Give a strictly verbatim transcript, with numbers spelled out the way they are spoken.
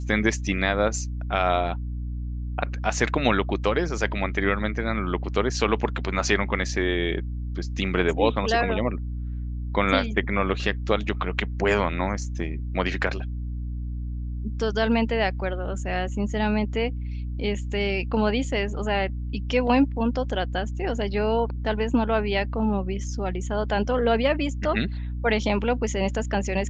estén destinadas a, a, a ser como locutores, o sea, como anteriormente eran los locutores, solo porque pues nacieron con ese pues, timbre de voz, sí, o no claro. sé cómo llamarlo. Con sí. la tecnología actual yo creo que puedo, ¿no? Este, modificarla. Totalmente de acuerdo, o sea, sinceramente, este, como dices, o sea, y qué buen punto trataste, o sea, yo tal vez no lo había como visualizado tanto, lo había visto, uh-huh. por ejemplo, pues en estas canciones